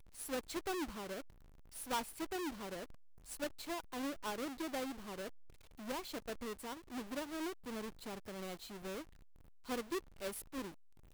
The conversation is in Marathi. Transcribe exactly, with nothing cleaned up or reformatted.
स्वच्छतम भारत, स्वास्थ्यतम भारत, स्वच्छ आणि आरोग्यदायी भारत या शपथेचा विग्रहाने पुनरुच्चार करण्याची वेळ हरदीप एस पुरी